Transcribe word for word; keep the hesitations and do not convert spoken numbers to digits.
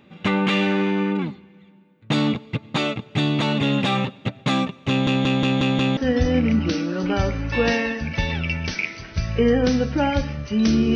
Singing jingle bells square in the frosty